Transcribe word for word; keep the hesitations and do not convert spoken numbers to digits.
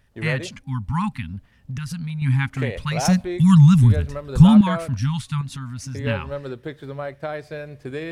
etched or broken doesn't mean you have to okay, replace it week, or live with it. Call Mark from Joel Stone Services now. You guys remember the pictures of Mike Tyson? Today